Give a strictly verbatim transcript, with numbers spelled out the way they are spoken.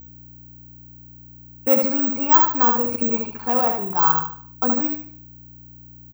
Rydw i'n deall nad wyt ti'n gallu clywed yn dda, ond wyt